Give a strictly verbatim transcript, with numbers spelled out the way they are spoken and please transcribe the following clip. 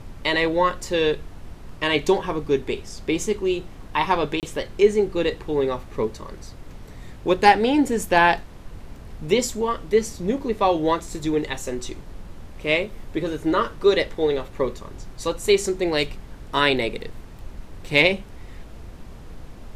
and I want to, and I don't have a good base. Basically, I have a base that isn't good at pulling off protons. What that means is that this wa this nucleophile wants to do an S N two, okay? Because it's not good at pulling off protons. So let's say something like I negative, okay?